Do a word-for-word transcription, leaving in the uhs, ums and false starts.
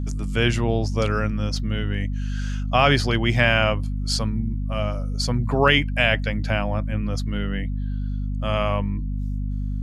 is the visuals that are in this movie. Obviously, we have some uh, some great acting talent in this movie. Um,